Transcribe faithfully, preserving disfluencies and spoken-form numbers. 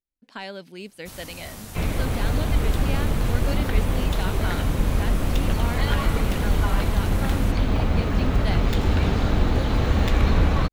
pile of leaves they're sitting in. So download the Drizzly app or go to drizzly dot com. That's D R I Z L Y dot com and get gifting today.